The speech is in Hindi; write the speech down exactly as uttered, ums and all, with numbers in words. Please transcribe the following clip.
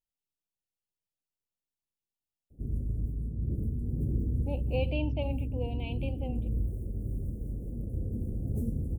नहीं एटीन सेवेंटी टू है, नाइनटीन सेवेंटी टू।